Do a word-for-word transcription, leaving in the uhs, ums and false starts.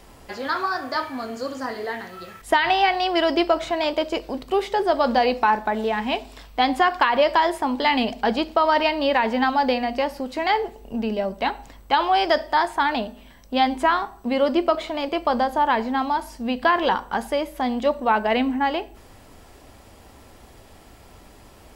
राजीनामा अद्याप मंजूर झालेला नाहीये। साने यांनी विरोधी पक्षनेत्याची उत्कृष्ट जबाबदारी पार पाडली आहे। त्यांचा कार्यकाल संपल्याने अजित पवार यांनी राजीनामा देण्याच्या सूचना दिल्या होत्या, त्यामुळे दत्ता साने यांचा विरोधी पक्षनेते पदाचा राजीनामा स्वीकारला असे संजोग वाघारे म्हणाले।